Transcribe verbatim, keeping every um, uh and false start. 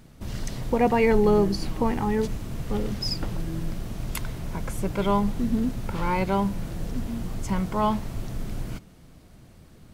What about your lobes? Point all your lobes. Occipital, mm-hmm. parietal, mm-hmm. temporal.